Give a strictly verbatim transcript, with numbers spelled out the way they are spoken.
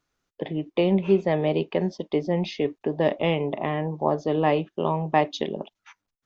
retained his American citizenship to the end and was a lifelong bachelor.